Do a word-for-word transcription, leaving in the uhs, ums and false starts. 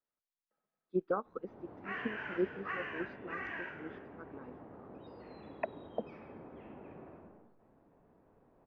Jedoch ist die technisch mögliche Höchstleistung nicht vergleichbar.